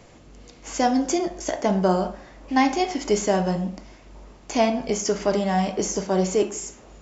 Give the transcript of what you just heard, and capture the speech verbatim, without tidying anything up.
seventeen September nineteen fifty seven ten is to forty nine is to forty six